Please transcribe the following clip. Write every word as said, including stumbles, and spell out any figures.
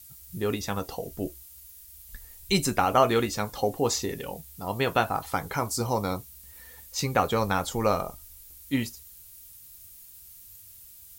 刘礼香的头部，一直打到刘礼香头破血流，然后没有办法反抗之后呢，星岛就拿出了御